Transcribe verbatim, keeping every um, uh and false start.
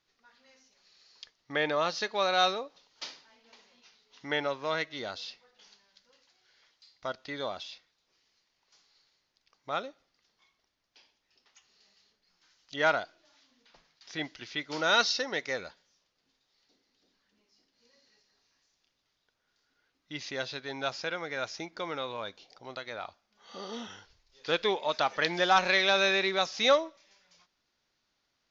Magnesio. Menos A C cuadrado menos dos equis A C partido A C. ¿Vale? Y ahora simplifico una A C, me queda. Y si A C tiende a cero, me queda cinco menos dos equis. ¿Cómo te ha quedado? Entonces tú o te aprendes las reglas de derivación